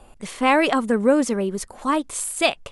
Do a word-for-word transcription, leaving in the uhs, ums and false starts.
The Fairy of the Rosary was quite sick.